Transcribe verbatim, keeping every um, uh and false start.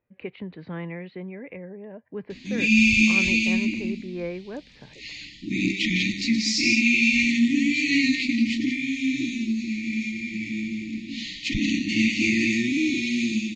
kitchen designers in your area with a search on the N K B A website. We try to see, we can try, try to